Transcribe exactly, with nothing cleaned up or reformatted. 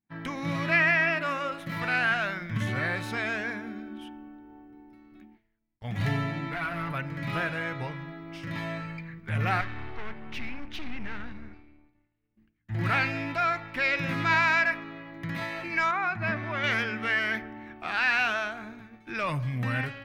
Toreros franceses conjugaban verbos de la Cochinchina, jurando que el mar no devuelve a los muertos.